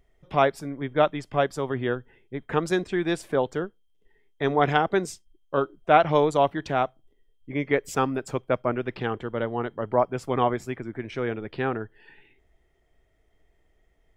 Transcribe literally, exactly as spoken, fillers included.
pipes, and we've got these pipes over here. It comes in through this filter, and what happens, or that hose off your tap, you can get some that's hooked up under the counter, but I want it, I brought this one obviously because we couldn't show you under the counter.